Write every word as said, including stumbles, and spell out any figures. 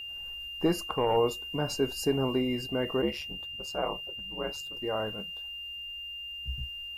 This caused massive Sinhalese migration to the south and west of the island.